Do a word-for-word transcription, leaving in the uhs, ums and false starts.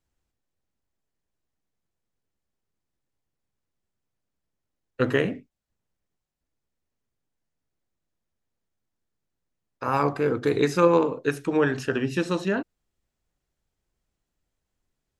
Ok. Ah, ok, ok. ¿Eso es como el servicio social?